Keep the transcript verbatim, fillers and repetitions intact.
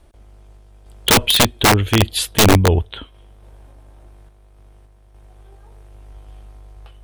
Topsy-turvy steamboat.